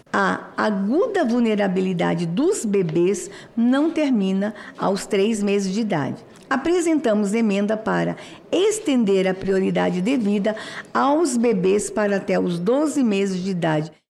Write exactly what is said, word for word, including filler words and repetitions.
A aguda vulnerabilidade dos bebês não termina aos três meses de idade. Apresentamos emenda para estender a prioridade devida aos bebês para até os doze meses de idade.